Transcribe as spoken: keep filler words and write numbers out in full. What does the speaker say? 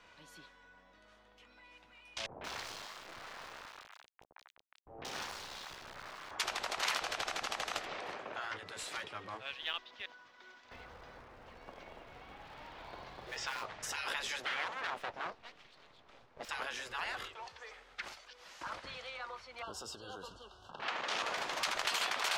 I see. Ah, les deux se fight là-bas. Il euh, y a un piquet. Mais ça, ça reste juste derrière nous là en fait, non? Mais ça reste juste derrière? Artillerie à mon signal. Ah, ça c'est bien joué aussi.